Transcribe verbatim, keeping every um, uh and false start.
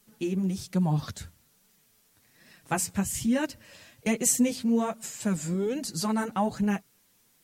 eben nicht gemocht. Was passiert? Er ist nicht nur verwöhnt, sondern auch naiv.